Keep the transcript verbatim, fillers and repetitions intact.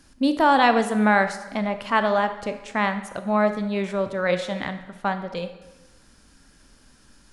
Methought I was immersed in a cataleptic trance of more than usual duration and profundity.